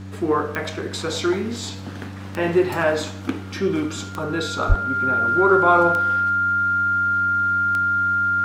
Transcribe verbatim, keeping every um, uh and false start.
for extra accessories, and it has two loops on this side. You can add a water bottle,